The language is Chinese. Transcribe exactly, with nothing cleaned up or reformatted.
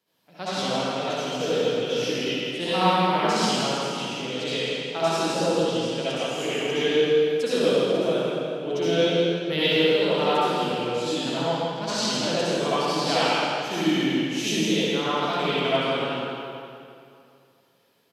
他喜欢他纯粹的训练，所以他蛮喜欢自己训练，而且他是受这体质比较早，所以我觉得这个部分，我觉得每个人都有他自己的模式，然后他喜欢在这个方式下去训练，然后他可以比较可能